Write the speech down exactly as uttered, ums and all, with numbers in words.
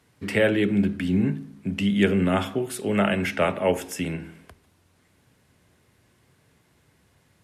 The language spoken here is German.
Solitär lebende Bienen, die ihren Nachwuchs ohne einen Staat aufziehen.